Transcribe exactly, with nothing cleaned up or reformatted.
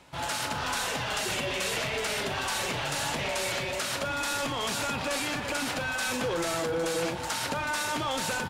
Vamos a seguir cantando la voz. Vamos a